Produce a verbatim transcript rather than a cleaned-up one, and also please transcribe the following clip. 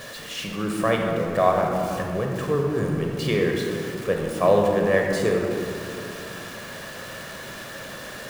She grew frightened and got up and went to her room in tears, but he followed her there too.